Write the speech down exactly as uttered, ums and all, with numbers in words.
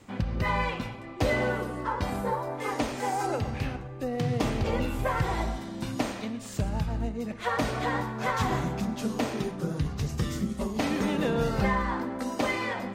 Ha, ha, ha.